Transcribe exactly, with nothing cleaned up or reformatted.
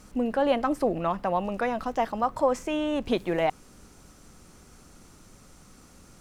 มึงก็เรียนต้องสูงเนาะแต่ว่ามึงก็ยังเข้าใจคำว่าโคซี่ผิดอยู่เลย